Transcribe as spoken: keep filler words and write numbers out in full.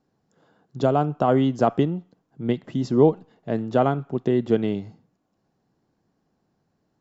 Jalan Tari Zapin Makepeace Road and Jalan Puteh Jerneh